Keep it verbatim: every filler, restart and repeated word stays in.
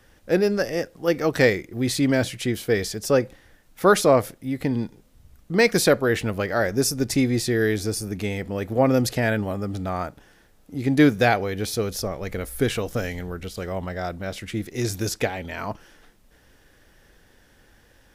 And in the, like, okay, we see Master Chief's face. It's like, first off, you can make the separation of like, all right, this is the T V series, this is the game. Like, one of them's canon, one of them's not. You can do it that way just so it's not like an official thing and we're just like, oh my God, Master Chief is this guy now.